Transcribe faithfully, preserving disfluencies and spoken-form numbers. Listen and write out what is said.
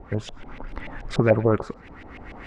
So that works